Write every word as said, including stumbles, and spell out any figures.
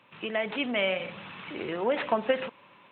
Il a dit, mais où est-ce qu'on peut trouver